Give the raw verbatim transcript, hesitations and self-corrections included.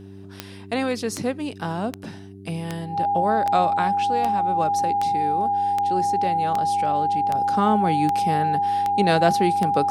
Anyways, just hit me up. And, or, oh, actually I have a website too, julissa danielle astrology dot com, where you can, you know, that's where you can book